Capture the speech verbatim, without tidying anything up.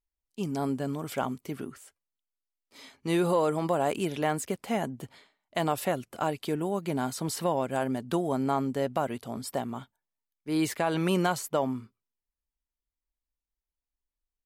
innan den når fram till Ruth. Nu hör hon bara irländske Ted, en av fältarkeologerna, som svarar med dånande barytonstämma. Vi skall minnas dem.